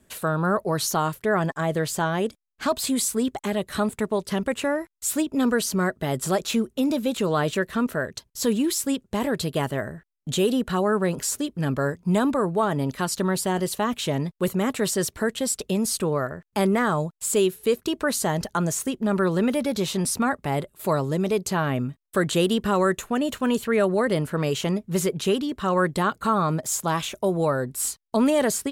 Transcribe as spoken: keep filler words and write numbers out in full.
Firmer or softer on either side? Helps you sleep at a comfortable temperature? Sleep Number Smart Beds let you individualize your comfort, so you sleep better together. J D Power ranks Sleep Number number one in customer satisfaction with mattresses purchased in-store. And now, save fifty percent on the Sleep Number Limited Edition Smart Bed for a limited time. For J D Power twenty twenty-three award information, visit j d power dot com slash awards. Only at a Sleep